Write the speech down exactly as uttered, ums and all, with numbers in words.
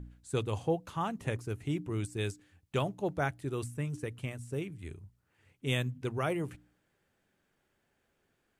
So the whole context of Hebrews is don't go back to those things that can't save you. And the writer of